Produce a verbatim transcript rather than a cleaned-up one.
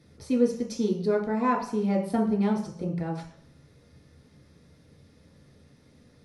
He was fatigued, or perhaps he had something else to think of.